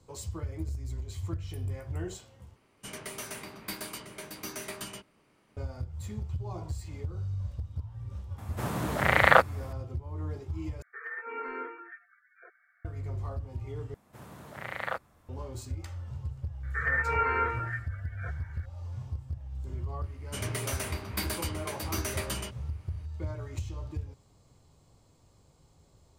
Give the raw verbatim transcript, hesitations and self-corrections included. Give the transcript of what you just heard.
springs. These are just friction dampeners. Uh, two plugs here. The, uh, the motor and the E S C compartment here. Below seat. So we've already got the uh, metal hardware battery shoved in.